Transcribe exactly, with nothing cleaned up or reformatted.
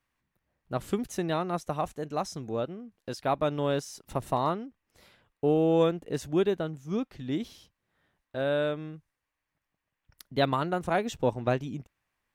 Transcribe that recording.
nach fünfzehn Jahren aus der Haft entlassen worden. Es gab ein neues Verfahren und es wurde dann wirklich ähm, der Mann dann freigesprochen, weil die